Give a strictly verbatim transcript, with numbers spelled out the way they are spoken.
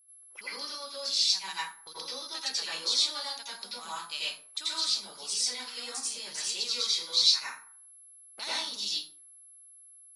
共同同治したが、弟たちが幼少だったこともあって、長子のボギスラフよんせいが政治を主導した。だいに次